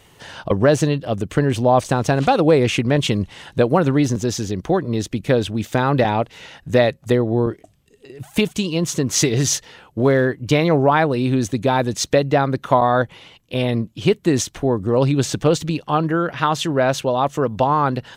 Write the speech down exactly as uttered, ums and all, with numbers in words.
a resident of the Printers Lofts downtown. And by the way, I should mention that one of the reasons this is important is because we found out that there were fifty instances where Daniel Riley, who's the guy that sped down the car and hit this poor girl, he was supposed to be under house arrest while out for a bond